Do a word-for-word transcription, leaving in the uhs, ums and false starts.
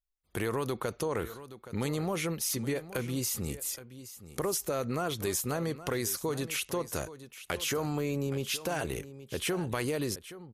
природу которых мы не можем себе объяснить. Просто однажды с нами происходит что-то, о чем мы и не мечтали, о чем боялись